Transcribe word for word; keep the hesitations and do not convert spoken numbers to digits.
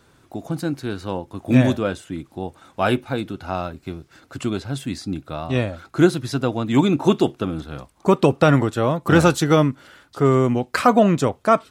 그 콘센트에서 공부도 예. 할 수 있고 와이파이도 다 이렇게 그쪽에서 할 수 있으니까 예. 그래서 비싸다고 하는데 여기는 그것도 없다면서요. 그것도 없다는 거죠. 그래서 네. 지금 그 뭐 카공족, 카,